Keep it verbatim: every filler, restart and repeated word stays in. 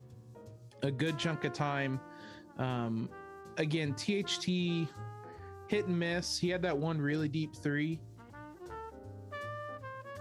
a good chunk of time. Um, again, T H T hit and miss. He had that one really deep three